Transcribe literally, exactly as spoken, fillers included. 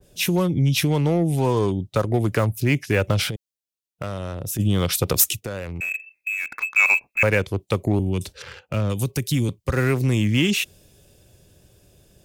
Ничего, ничего нового, торговый конфликт и отношения э, Соединенных Штатов с Китаем говорят вот такую вот, э, вот такие вот прорывные вещи.